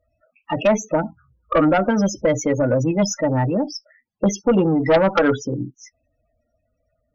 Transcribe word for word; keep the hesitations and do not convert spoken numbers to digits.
Aquesta, com d'altres espècies a les Illes Canàries, és pol·linitzada per ocells.